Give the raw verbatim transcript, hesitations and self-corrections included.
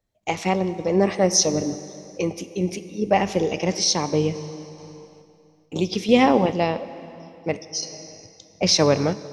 آه فعلا، بما ان رحنا للشاورما، انت انت ايه بقى في الاكلات الشعبيه؟ ليكي فيها ولا مالكيش؟ الشاورما.